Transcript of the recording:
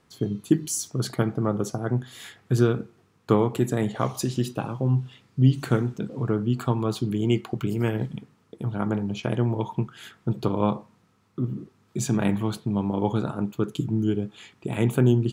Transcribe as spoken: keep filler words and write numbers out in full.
für Tipps, was könnte man da sagen? Also da geht es eigentlich hauptsächlich darum, wie könnte oder wie kann man so wenig Probleme im Rahmen einer Scheidung machen, und da ist am einfachsten, wenn man einfach als Antwort geben würde, die Einvernehmlichkeit